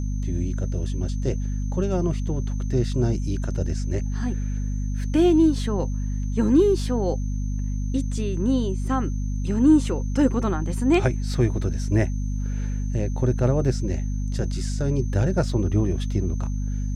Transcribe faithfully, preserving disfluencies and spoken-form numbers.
という言い方をしまして、これがあの人を特定しない言い方ですね。はい、不定認証、よにん称、いち、に、さん、よにん称ということなんですね。はい、そういうことですね。えー、これからはですね、じゃあ実際に誰がその料理をしているのか、